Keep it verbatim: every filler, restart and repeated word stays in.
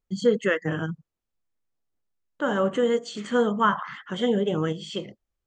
是觉得，对，我觉得骑车的话好像有一点危险。